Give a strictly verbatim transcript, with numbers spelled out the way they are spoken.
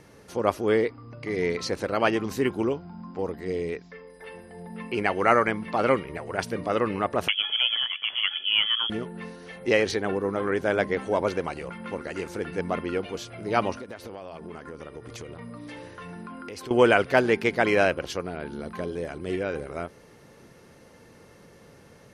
Fora fue que se cerraba ayer un círculo porque inauguraron en Padrón, inauguraste en Padrón una plaza y ayer se inauguró una glorieta en la que jugabas de mayor, porque allí enfrente en Barbillón, pues digamos que te has tomado alguna que otra copichuela. Estuvo el alcalde, qué calidad de persona, el alcalde Almeida, de verdad.